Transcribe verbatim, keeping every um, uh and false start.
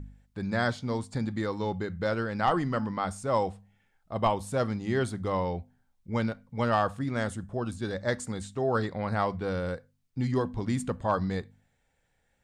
The nationals tend to be a little bit better. And I remember myself about seven years ago when one of our freelance reporters did an excellent story on how the New York Police Department